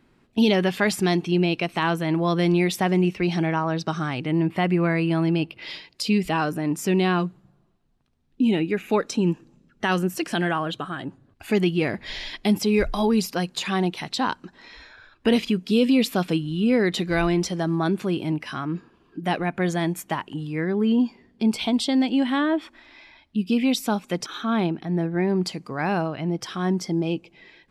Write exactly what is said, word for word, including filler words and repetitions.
you know, the first month you make a thousand, well, then you're seven thousand three hundred dollars behind. And in February, you only make two thousand. So now, you know, you're fourteen thousand six hundred dollars behind for the year. And so you're always like trying to catch up. But if you give yourself a year to grow into the monthly income that represents that yearly intention that you have, you give yourself the time and the room to grow and the time to make